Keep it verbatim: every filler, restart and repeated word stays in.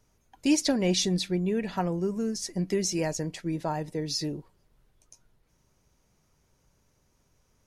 These donations renewed Honolulu's enthusiasm to revive their zoo.